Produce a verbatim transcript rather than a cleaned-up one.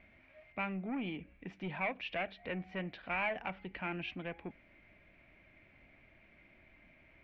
Bangui ist die Hauptstadt der Zentralafrikanischen Republik.